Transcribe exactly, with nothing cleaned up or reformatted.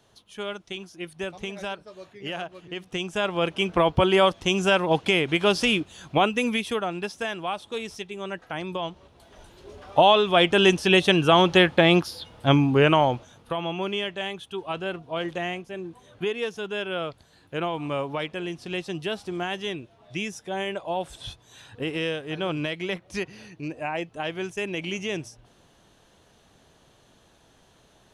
sure things, if the things are, are working, yeah, if things are working properly or things are okay. Because see, one thing we should understand, Vasco is sitting on a time bomb. All vital installations down there, tanks, um, you know, from ammonia tanks to other oil tanks and various other, uh, you know, uh, vital installations. Just imagine these kind of, uh, you know, neglect, I, I will say negligence.